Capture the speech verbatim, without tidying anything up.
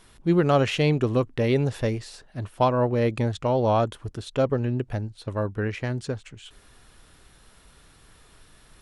We were not ashamed to look day in the face, and fought our way against all odds with the stubborn independence of our British ancestors.